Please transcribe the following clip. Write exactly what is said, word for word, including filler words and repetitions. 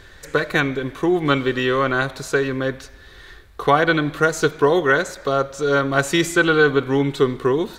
backend improvement video, and I have to say you made quite an impressive progress, but um, I see still a little bit room to improve.